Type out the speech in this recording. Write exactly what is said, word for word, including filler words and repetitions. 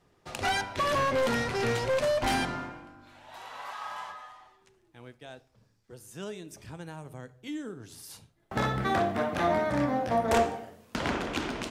And we've got Brazilians coming out of our ears.